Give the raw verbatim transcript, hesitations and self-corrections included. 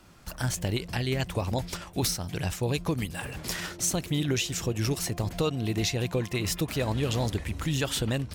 installés aléatoirement au sein de la forêt communale. cinq mille, le chiffre du jour, c'est en tonnes les déchets récoltés et stockés en urgence depuis plusieurs semaines